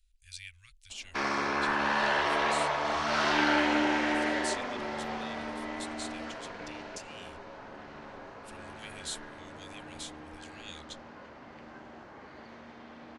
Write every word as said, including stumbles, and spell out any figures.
as he had rucked the shirt. From the way he swore while he wrestled with his rods.